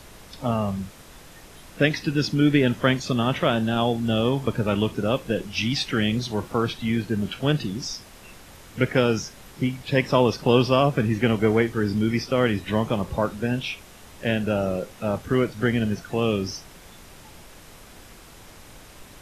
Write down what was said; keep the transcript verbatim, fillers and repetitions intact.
Um, thanks to this movie and Frank Sinatra, I now know, because I looked it up, that G-strings were first used in the twenties, because he takes all his clothes off and he's going to go wait for his movie star, and he's drunk on a park bench, and uh, uh, Pruitt's bringing him his clothes.